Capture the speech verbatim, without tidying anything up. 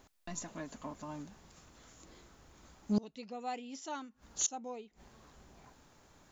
Вот и говори сам с собой.